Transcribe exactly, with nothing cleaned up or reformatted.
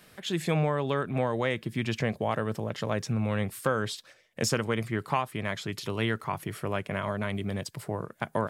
actually feel more alert and more awake if you just drink water with electrolytes in the morning first, instead of waiting for your coffee and actually to delay your coffee for like an hour, ninety minutes before or